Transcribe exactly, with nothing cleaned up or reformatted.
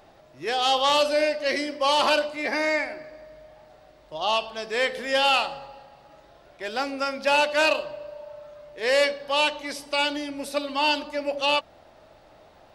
ये आवाजें कहीं बाहर की हैं तो आपने देख लिया कि लंदन जाकर एक पाकिस्तानी मुसलमान के मुकाबले